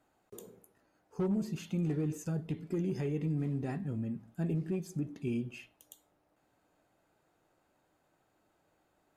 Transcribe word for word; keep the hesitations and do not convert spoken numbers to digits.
Homocysteine levels are typically higher in men than women, and increase with age.